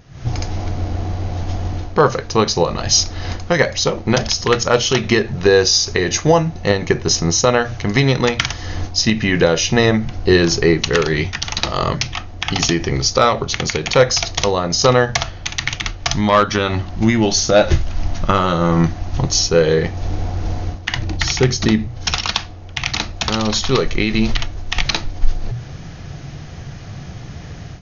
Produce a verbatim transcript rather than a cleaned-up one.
Perfect, looks a lot nice. Okay, so next let's actually get this A H one and get this in the center conveniently. C P U-name is a very um, easy thing to style. We're just going to say text, align center, margin. We will set, um, let's say, sixty. Uh, let's do like eighty.